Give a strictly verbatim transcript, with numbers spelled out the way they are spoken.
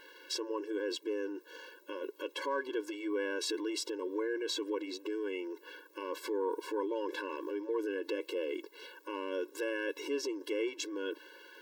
someone who has been uh, a target of the U S, at least in awareness of what he's doing uh, for, for a long time, I mean, more than a decade, uh, that his engagement